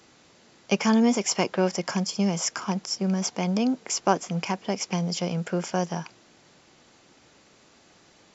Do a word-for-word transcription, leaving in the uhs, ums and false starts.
economists expect growth to continue as consumer spending exports and capital expenditure improve further